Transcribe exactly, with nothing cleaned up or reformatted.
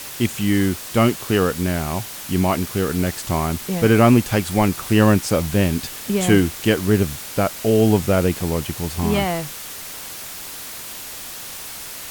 if you don't clear it now, you mightn't clear it next time. Yeah. But it only takes one clearance event yeah. to get rid of that all of that ecological time. Yeah.